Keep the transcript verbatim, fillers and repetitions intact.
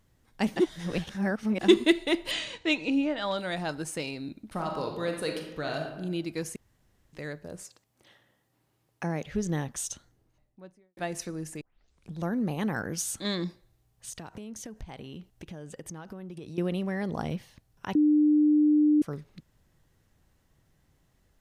I think her. Yeah. I think he and Eleanor have the same problem, oh. where it's like, bruh, you need to go see a therapist. All right, who's next? What's your advice for Lucy? Learn manners. Mm. Stop being so petty, because it's not going to get you anywhere in life. I for